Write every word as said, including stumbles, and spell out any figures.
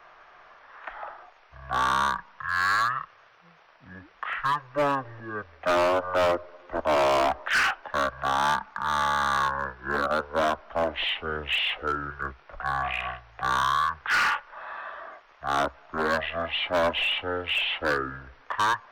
Após essa sessão,